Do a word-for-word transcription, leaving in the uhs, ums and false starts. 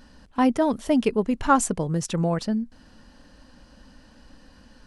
I don't think it will be possible, Mister Morton.